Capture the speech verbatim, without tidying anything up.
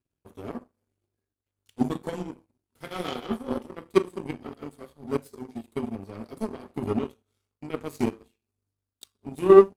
da. Und bekommen keinerlei Antwort. Und am Telefon wird man einfach letztendlich, könnte man sagen, einfach mal abgewendet. Und mehr passiert nicht. Und so